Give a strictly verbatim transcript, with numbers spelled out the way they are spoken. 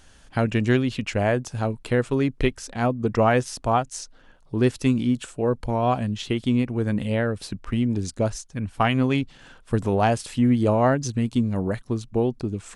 How gingerly she treads, how carefully picks out the driest spots, lifting each forepaw and shaking it with an air of supreme disgust, and finally, for the last few yards, making a reckless bolt to the